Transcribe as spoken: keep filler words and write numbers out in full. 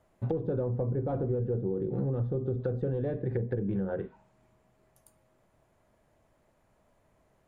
composta da un fabbricato viaggiatori, una sottostazione elettrica e tre binari.